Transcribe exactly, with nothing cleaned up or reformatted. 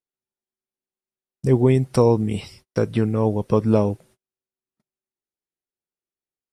The wind told me that you know about love.